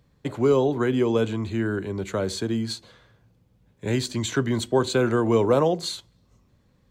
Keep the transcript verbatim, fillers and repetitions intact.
Hank Will, radio legend here in the Tri-Cities. Hastings Tribune sports editor Will Reynolds.